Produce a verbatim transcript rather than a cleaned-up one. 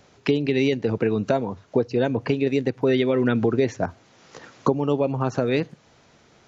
qué ingredientes, o preguntamos, cuestionamos qué ingredientes puede llevar una hamburguesa, ¿cómo no vamos a saber